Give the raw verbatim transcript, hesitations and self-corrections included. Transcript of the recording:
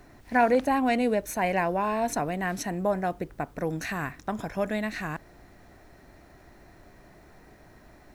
เราได้แจ้งไว้ในเว็บไซต์แล้วว่าสระว่ายน้ำชั้นบนเราปิดปรับปรุงค่ะต้องขอโทษด้วยนะคะ